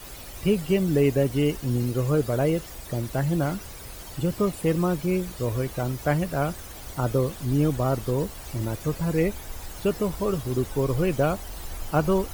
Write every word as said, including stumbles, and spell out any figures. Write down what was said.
ᱴᱷᱤᱠ ᱜᱮᱢ ᱞᱟᱹᱭᱫᱟ ᱡᱮ ᱤᱧᱤᱧ ᱨᱚᱦᱚᱭ ᱵᱟᱲᱟᱭᱮᱫ ᱠᱟᱱ ᱛᱟᱦᱮᱱᱟ, ᱡᱚᱛᱚ ᱥᱮᱨᱢᱟ ᱜᱮ ᱨᱚᱦᱚᱭ ᱠᱟᱱ ᱛᱟᱦᱮᱸᱫᱼᱟ᱾ ᱟᱫᱚ ᱱᱤᱭᱟᱹ ᱵᱟᱨ ᱫᱚ ᱚᱱᱟ ᱴᱚᱴᱷᱟᱨᱮ ᱡᱚᱛᱚ ᱦᱚᱲ ᱦᱩᱲᱩ ᱠᱚ ᱨᱚᱦᱚᱭᱫᱟ᱾ ᱟᱫᱚ